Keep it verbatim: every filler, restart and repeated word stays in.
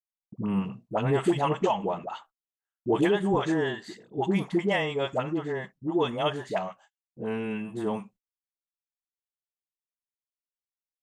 嗯，反正就非常的壮观吧。我觉得如果是我给你推荐一个，咱们就是如果你要是想，嗯，这种。